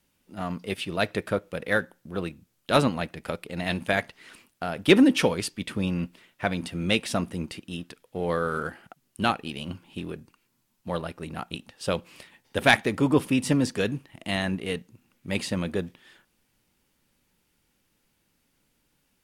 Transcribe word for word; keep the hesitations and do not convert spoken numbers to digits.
um, if you like to cook, but Eric really doesn't like to cook. And, and in fact, uh, given the choice between having to make something to eat or not eating, he would more likely not eat. So the fact that Google feeds him is good, and it makes him a good